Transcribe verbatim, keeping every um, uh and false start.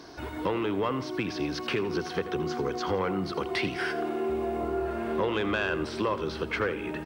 Only one species kills its victims for its horns or teeth. Only man slaughters for trade.